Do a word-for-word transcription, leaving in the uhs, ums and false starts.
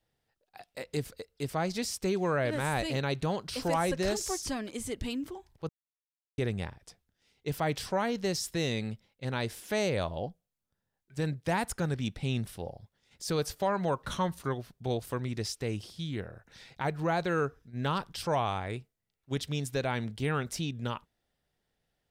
if if I just stay where I'm at and I don't try if it's the this comfort zone, is it painful? What I'm getting at? If I try this thing and I fail, then that's going to be painful. So it's far more comfortable for me to stay here. I'd rather not try, which means that I'm guaranteed not.